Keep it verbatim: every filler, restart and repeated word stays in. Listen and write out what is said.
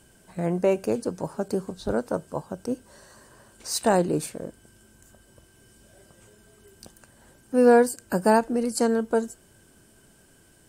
Handbag है जो बहुत ही खूबसूरत और बहुत ही स्टाइलिश है। व्यूअर्स, अगर आप मेरे चैनल पर